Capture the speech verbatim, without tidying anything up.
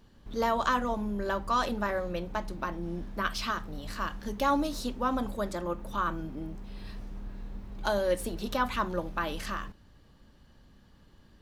แล้วอารมณ์แล้วก็ environment ปัจจุบันณฉากนี้ค่ะคือแก้วไม่คิดว่ามันควรจะลดความเอ่อสิ่งที่แก้วทำลงไปค่ะ